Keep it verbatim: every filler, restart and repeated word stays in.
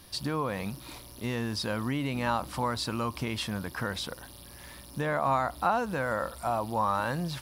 it's doing is uh, reading out for us the location of the cursor. There are other uh, ones